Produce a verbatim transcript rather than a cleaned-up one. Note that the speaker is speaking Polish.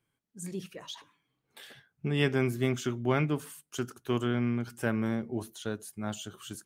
z lichwiarzem? No jeden z większych błędów, przed którym chcemy ustrzec naszych wszystkich